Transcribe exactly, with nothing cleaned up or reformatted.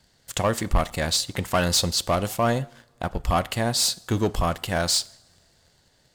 Photography Podcast. You can find us on Spotify, Apple Podcasts, Google Podcasts,